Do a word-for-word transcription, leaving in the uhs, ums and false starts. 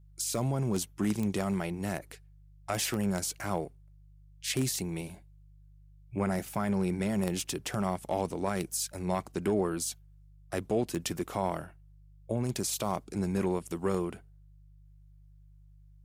Someone was breathing down my neck, ushering us out, chasing me. When I finally managed to turn off all the lights and lock the doors, I bolted to the car, only to stop in the middle of the road.